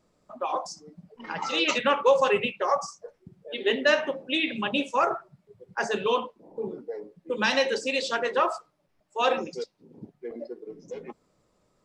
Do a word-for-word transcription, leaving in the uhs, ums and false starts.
talks. Actually, he did not go for any talks. He went there to plead money for as a loan to, to manage the serious shortage of foreign exchange.